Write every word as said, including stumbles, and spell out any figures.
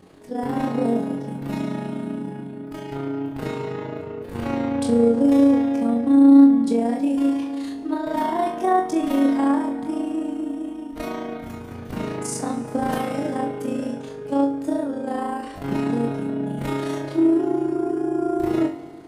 telah begini. Dulu kau menjadi malaikat di hati, sampai hati kau telah begini.